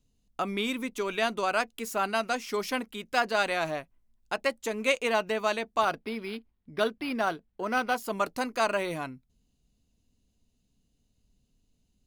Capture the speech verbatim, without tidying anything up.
ਅਮੀਰ ਵਿਚੋਲਿਆਂ ਦੁਆਰਾ ਕਿਸਾਨਾਂ ਦਾ ਸ਼ੋਸ਼ਣ ਕੀਤਾ ਜਾ ਰਿਹਾ ਹੈ ਅਤੇ ਚੰਗੇ ਇਰਾਦੇ ਵਾਲੇ ਭਾਰਤੀ ਵੀ ਗ਼ਲਤੀ ਨਾਲ ਉਨ੍ਹਾਂ ਦਾ ਸਮਰਥਨ ਕਰ ਰਹੇ ਹਨ।